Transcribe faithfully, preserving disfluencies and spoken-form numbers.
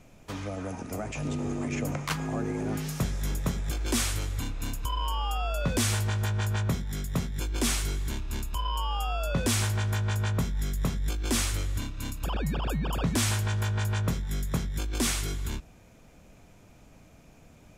I read the directions, before I showed up at the party, you know.